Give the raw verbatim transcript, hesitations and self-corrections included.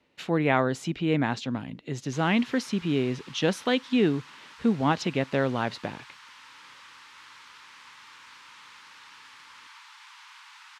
forty hours C P A Mastermind is designed for C P As just like you who want to get their lives back.